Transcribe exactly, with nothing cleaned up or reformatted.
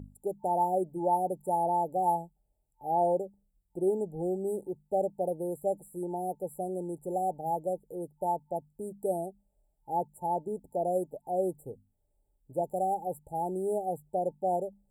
के तराई दुआर चारागाह और तृणभूमि उत्तर प्रदेशक सीमाक संग निचला भागक एकटा पट्टीकेँ आच्छादित करैत अछि, जकरा स्थानीय स्तर पर